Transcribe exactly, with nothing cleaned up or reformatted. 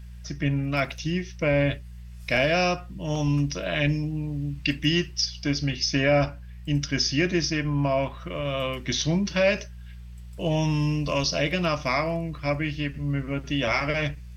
Ich bin aktiv bei Gaia und ein Gebiet, das mich sehr interessiert, ist eben auch äh, Gesundheit. Und aus eigener Erfahrung habe ich eben über die Jahre